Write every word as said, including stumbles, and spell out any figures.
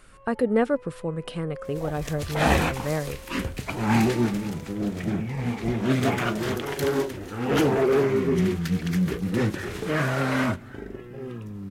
I could never perform mechanically what I heard now and very.